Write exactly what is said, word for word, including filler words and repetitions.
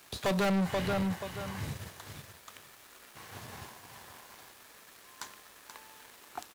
Spodem, podem, podem.